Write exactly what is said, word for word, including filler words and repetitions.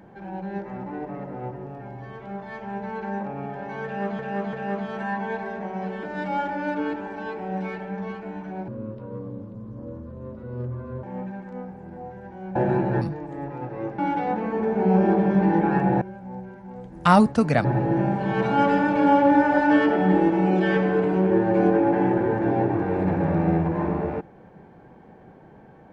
Autogramma.